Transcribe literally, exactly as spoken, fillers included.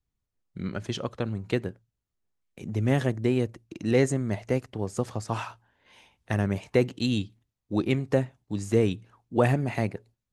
مفيش اكتر من كده. دماغك ديت لازم محتاج توظفها صح. انا محتاج ايه، وامتى، وازاي، واهم حاجة